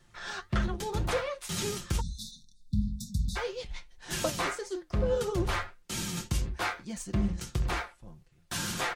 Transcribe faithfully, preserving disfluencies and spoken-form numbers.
I don't wanna dance to you, but this is a groove. Yes, it is.